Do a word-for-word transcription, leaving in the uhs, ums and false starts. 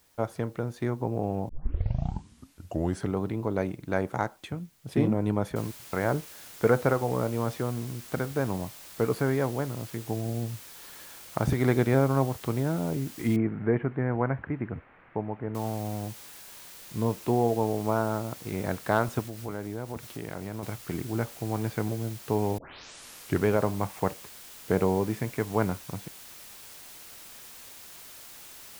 siempre han sido como, como dicen los gringos, li- live action, así, ¿Sí? una animación real, pero esta era como de animación tres D nomás, pero se veía buena, así como, así que le quería dar una oportunidad y, y de hecho tiene buenas críticas, como que no, no tuvo como más eh, alcance, popularidad, porque habían otras películas como en ese momento que pegaron más fuerte, pero dicen que es buena, así.